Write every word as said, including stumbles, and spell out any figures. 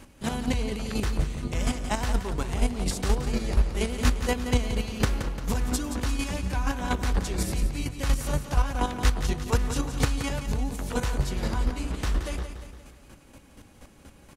neri e album hai ni story ya teri te meri vachchu ki hai kara vach sibi te satara vach vachchu ki hai boofer